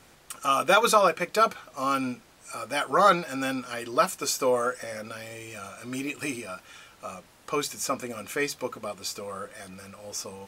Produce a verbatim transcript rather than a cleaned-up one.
uh, that was all I picked up on uh, that run, and then I left the store, and I uh, immediately uh, uh, posted something on Facebook about the store, and then also